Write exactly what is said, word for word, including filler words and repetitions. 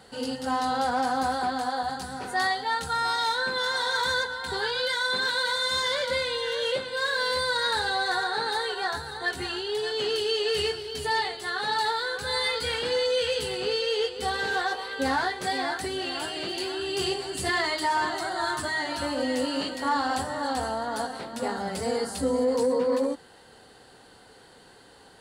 या रसूल